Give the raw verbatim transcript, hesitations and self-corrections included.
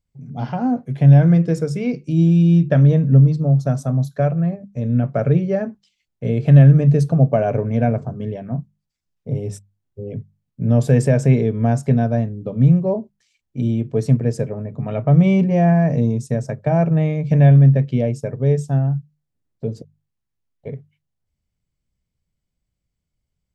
Ajá, generalmente es así y también lo mismo, o sea, asamos carne en una parrilla, eh, generalmente es como para reunir a la familia, ¿no? Este, no sé, se hace más que nada en domingo y pues siempre se reúne como la familia, eh, se asa carne, generalmente aquí hay cerveza, entonces, eh,